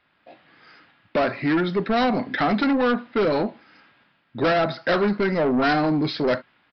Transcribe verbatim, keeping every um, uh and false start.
But here's the problem. Content-aware fill grabs everything around the select